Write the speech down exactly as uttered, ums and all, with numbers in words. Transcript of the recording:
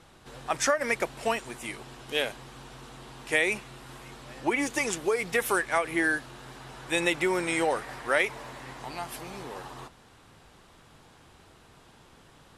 I'm trying to make a point with you. Yeah. Okay? We do things way different out here than they do in New York, right? I'm not from New York.